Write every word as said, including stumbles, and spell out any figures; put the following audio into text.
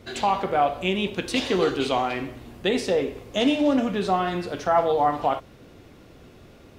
talk about any particular design. They say anyone who designs a travel alarm clock